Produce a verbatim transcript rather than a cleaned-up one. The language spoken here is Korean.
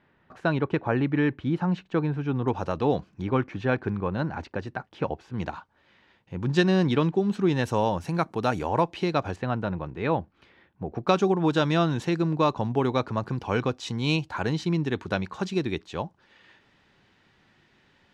막상 이렇게 관리비를 비상식적인 수준으로 받아도 이걸 규제할 근거는 아직까지 딱히 없습니다. 문제는 이런 꼼수로 인해서 생각보다 여러 피해가 발생한다는 건데요. 뭐 국가적으로 보자면 세금과 건보료가 그만큼 덜 거치니 다른 시민들의 부담이 커지게 되겠죠.